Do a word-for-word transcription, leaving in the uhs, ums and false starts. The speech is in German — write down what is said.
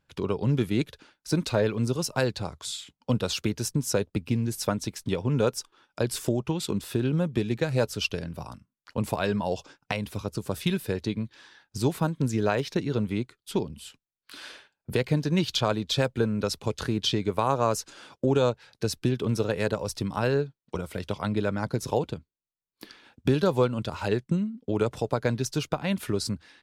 oder unbewegt, sind Teil unseres Alltags und das spätestens seit Beginn des zwanzigsten Jahrhunderts als Fotos und Filme billiger herzustellen waren und vor allem auch einfacher zu vervielfältigen, so fanden sie leichter ihren Weg zu uns. Wer kennt denn nicht Charlie Chaplin, das Porträt Che Guevaras oder das Bild unserer Erde aus dem All oder vielleicht auch Angela Merkels Raute? Bilder wollen unterhalten oder propagandistisch beeinflussen,